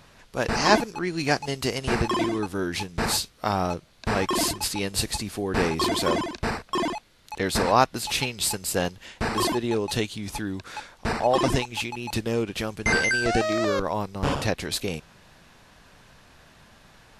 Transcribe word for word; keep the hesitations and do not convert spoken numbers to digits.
but haven't really gotten into any of the newer versions, uh, like since the N sixty-four days or so. There's a lot that's changed since then, and this video will take you through all the things you need to know to jump into any of the newer online Tetris games.